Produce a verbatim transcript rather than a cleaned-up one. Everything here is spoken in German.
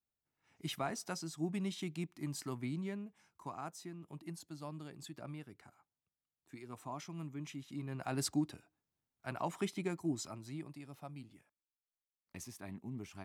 Ich weiß, dass es Rubiniche gibt in Slowenien, Kroatien und insbesondere in Südamerika. Für Ihre Forschungen wünsche ich Ihnen alles Gute. Ein aufrichtiger Gruß an Sie und Ihre Familie. Es ist ein unbeschreiblicher